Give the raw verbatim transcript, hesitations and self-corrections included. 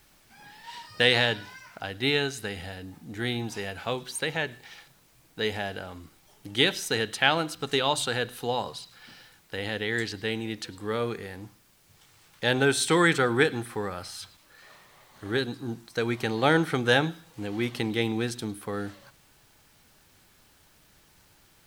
They had ideas, they had dreams, they had hopes, they had they had um, gifts, they had talents, but they also had flaws. They had areas that they needed to grow in. And those stories are written for us, written that we can learn from them and that we can gain wisdom for